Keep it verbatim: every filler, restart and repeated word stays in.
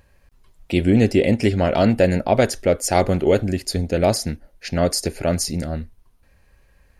Gewöhne dir endlich mal an, deinen Arbeitsplatz sauber und ordentlich zu hinterlassen, schnauzte Franz ihn an.